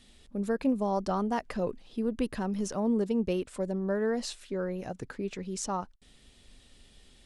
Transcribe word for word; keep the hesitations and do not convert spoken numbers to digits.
When Verkenval donned that coat, he would become his own living bait for the murderous fury of the creature he saw.